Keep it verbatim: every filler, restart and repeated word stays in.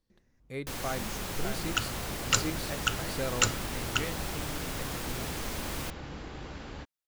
eight five three six six zero.